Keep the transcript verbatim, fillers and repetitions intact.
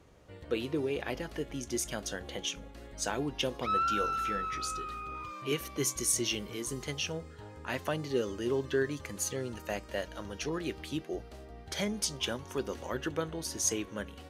But either way, I doubt that these discounts are intentional, so I would jump on the deal if you're interested. If this decision is intentional, I find it a little dirty considering the fact that a majority of people tend to jump for the larger bundles to save money.